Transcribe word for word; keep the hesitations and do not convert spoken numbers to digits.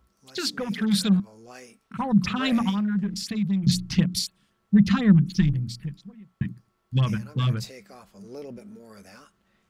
Let's just go through some, call them time-honored savings tips, retirement savings tips. What do you think? Love and it, I'm love it. Take off a little bit more of that.